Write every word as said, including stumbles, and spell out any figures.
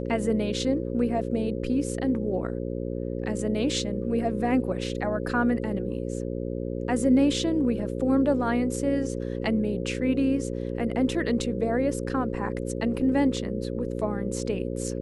As a nation, we have made peace and war. As a nation, we have vanquished our common enemies. As a nation, we have formed alliances and made treaties and entered into various compacts and conventions with foreign states.